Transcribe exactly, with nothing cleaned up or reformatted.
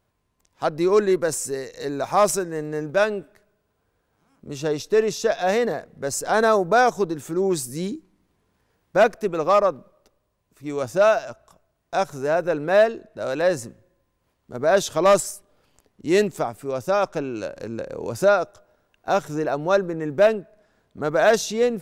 حد يقول لي بس اللي حاصل ان البنك مش هيشتري الشقة هنا، بس انا وباخد الفلوس دي بكتب الغرض في وثائق اخذ هذا المال، ده لازم ما بقاش خلاص ينفع في وثائق وثائق اخذ الاموال من البنك، ما بقاش ينفع